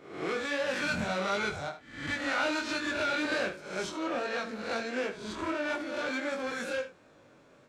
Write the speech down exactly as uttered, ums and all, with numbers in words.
غيرتها معناتها بني على جديد تعليمات. اشكرها يعطي تعليمات، اشكرها يعطي تعليمات ورسائل.